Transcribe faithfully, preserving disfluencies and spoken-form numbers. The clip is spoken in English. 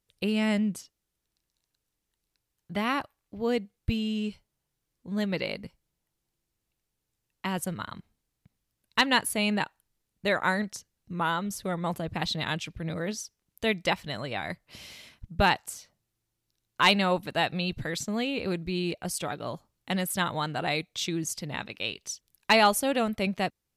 And that would be limited as a mom. I'm not saying that there aren't moms who are multi-passionate entrepreneurs. There definitely are. But I know that me personally, it would be a struggle, and it's not one that I choose to navigate. I also don't think that